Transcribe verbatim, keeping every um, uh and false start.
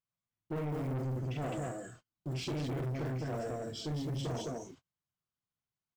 playing with the guitar, or singing a campfire, singing a song.